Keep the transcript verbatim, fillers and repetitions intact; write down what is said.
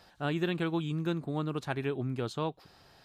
아, 이들은 결국 인근 공원으로 자리를 옮겨서